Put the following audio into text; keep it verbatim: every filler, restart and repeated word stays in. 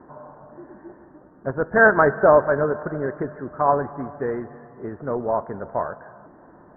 As a parent myself, I know that putting your kids through college these days is no walk in the park.